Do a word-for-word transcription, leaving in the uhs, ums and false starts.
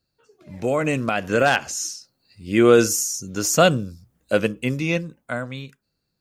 Born in Madras, he was the son of an Indian Army